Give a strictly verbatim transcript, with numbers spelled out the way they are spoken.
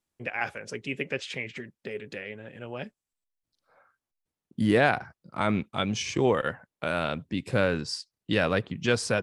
to Athens? Like, do you think that's changed your day to day in a in a way? Yeah, I'm I'm sure, uh, because yeah, like you just said,